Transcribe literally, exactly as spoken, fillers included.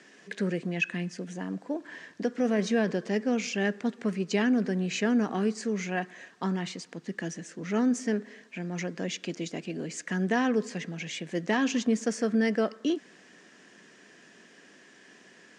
niektórych mieszkańców zamku doprowadziła do tego, że podpowiedziano, doniesiono ojcu, że ona się spotyka ze służącym, że może dojść kiedyś do jakiegoś skandalu, coś może się wydarzyć niestosownego i